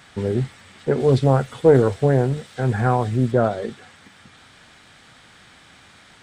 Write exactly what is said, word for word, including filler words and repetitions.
It was not clear when and how he died.